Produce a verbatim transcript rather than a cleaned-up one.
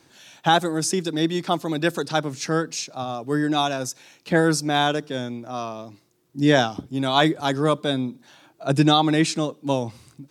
haven't received it, maybe you come from a different type of church uh, where you're not as charismatic. And uh, yeah, you know, I, I grew up in a denominational, well,